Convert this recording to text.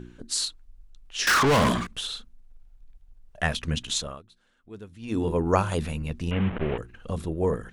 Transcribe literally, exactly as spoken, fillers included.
trumps? Asked Mister Suggs, with a view of arriving at the import of the word.